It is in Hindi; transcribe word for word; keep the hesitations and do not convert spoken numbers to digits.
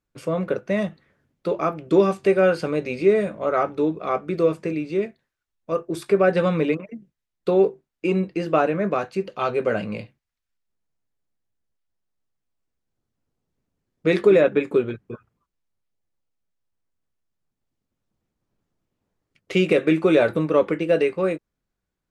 कन्फर्म करते हैं, तो आप दो हफ्ते का समय दीजिए, और आप दो आप भी दो हफ्ते लीजिए, और उसके बाद जब हम मिलेंगे तो इन इस बारे में बातचीत आगे बढ़ाएंगे। बिल्कुल यार, बिल्कुल बिल्कुल। ठीक है, बिल्कुल यार, तुम प्रॉपर्टी का देखो एक।